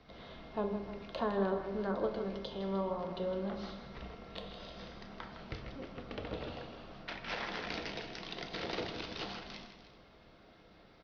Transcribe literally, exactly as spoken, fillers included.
I'm kind of not looking at the camera while I'm doing this.